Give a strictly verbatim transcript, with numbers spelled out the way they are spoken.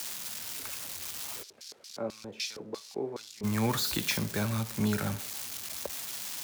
Анна Щербакова, юниорский чемпионат мира.